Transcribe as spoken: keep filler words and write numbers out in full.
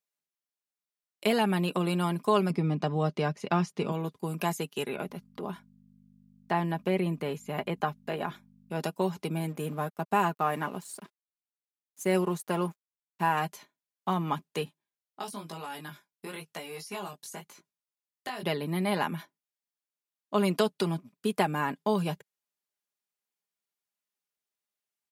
Elämäni oli noin kolmekymmentävuotiaaksi asti ollut kuin käsikirjoitettua. Täynnä perinteisiä etappeja, joita kohti mentiin vaikka pääkainalossa. Seurustelu, häät, ammatti, asuntolaina, yrittäjyys ja lapset. Täydellinen elämä. Olin tottunut pitämään ohjat